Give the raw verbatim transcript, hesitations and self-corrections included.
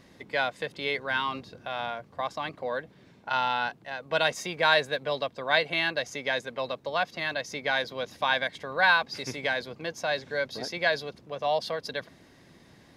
fifty-eight round uh, cross-line cord. Uh, but I see guys that build up the right hand, I see guys that build up the left hand, I see guys with five extra wraps, you see guys with mid-size grips, right. You see guys with, with all sorts of different